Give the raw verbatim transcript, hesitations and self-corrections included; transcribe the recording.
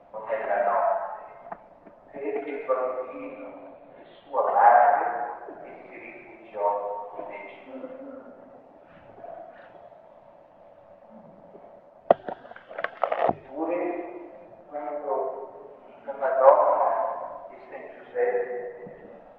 poteva no, perché bambino di sua madre e si rifugiò in Egitto. Eppure, quando la Madonna e San Giuseppe